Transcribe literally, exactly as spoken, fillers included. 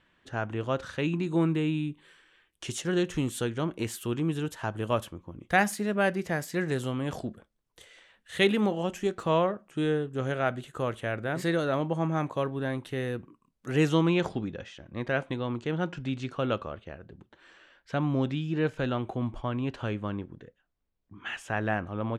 تبلیغات خیلی گنده‌ای که چرا داری تو اینستاگرام استوری میذاری و تبلیغات میکنی. تاثیر بعدی تاثیر رزومه خوبه. خیلی موقعا توی کار، توی جاهای قبلی که کار کردم، سری آدما با هم همکار بودن که رزومه خوبی داشتن. این طرف نگاه میکنه مثلا تو دیجی کالا کار کرده بود، مثلا مدیر فلان کمپانی تایوانی بوده مثلا. حالا ما